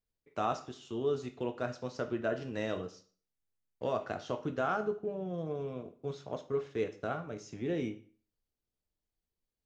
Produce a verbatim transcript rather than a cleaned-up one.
as pessoas e colocar responsabilidade nelas. Ó, cara, só cuidado com, com os falsos profetas, tá? Mas se vira aí.